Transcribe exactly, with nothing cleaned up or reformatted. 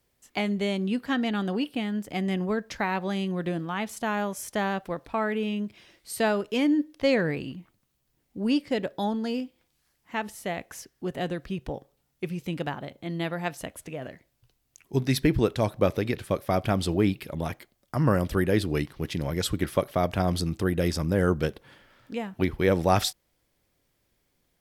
And then you come in on the weekends, and then we're traveling, we're doing lifestyle stuff, we're partying. So in theory, we could only have sex with other people, if you think about it, and never have sex together. Well, these people that talk about they get to fuck five times a week, I'm like, I'm around three days a week, which, you know, I guess we could fuck five times in three days I'm there, but yeah, we, we have life.